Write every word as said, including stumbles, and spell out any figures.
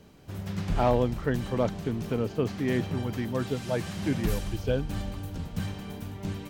Alan Crane Productions, in association with the Emergent Light Studio, presents